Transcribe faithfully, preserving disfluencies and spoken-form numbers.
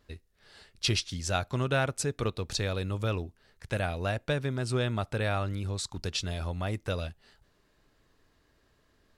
Čeští zákonodárci proto přijali novelu, která lépe vymezuje materiálního skutečného majitele